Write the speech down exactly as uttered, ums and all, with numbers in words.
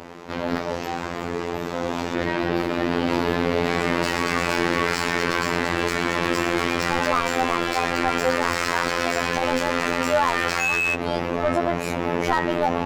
সবই জানি